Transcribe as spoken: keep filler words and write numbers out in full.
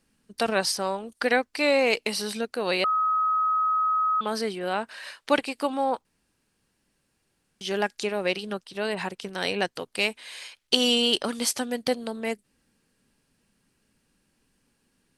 Tienes razón, creo que eso es lo que voy a más de ayuda, porque como yo la quiero ver y no quiero dejar que nadie la toque, y honestamente no me